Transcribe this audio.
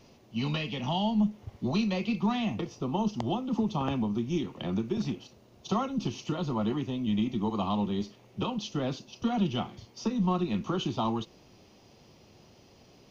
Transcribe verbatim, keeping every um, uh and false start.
You make it home, we make it grand. It's the most wonderful time of the year and the busiest. Starting to stress about everything you need to go over the holidays? Don't stress, strategize. Save money and precious hours.